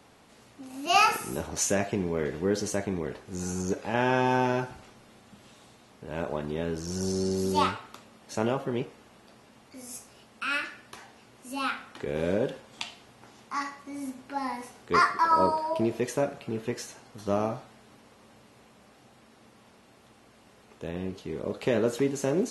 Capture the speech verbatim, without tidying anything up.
This. No, second word. Where's the second word? Z, ah. That one, yeah. Z. Yeah. Sound out for me. Z, ah, zap. Good. Uh, buzz. Good. Uh-oh. Oh, can you fix that? Can you fix the? Thank you. Okay, let's read the sentence.